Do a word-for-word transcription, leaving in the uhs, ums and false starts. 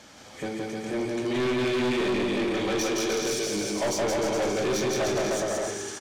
in, in, in community and relationships, and also with our business.